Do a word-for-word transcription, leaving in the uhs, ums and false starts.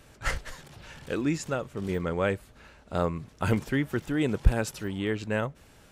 At least not for me and my wife. Um, I'm three for three in the past three years now.